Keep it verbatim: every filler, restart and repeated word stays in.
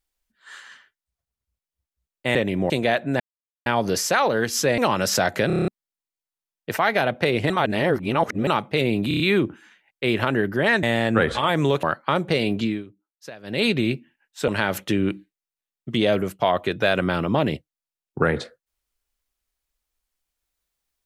And anymore. Looking at now the seller saying, hang on a second, if I got to pay him an air, you know, I'm not paying you eight hundred grand and right. I'm looking for, I'm paying you seven eighty, so I don't have to be out of pocket that amount of money. Right.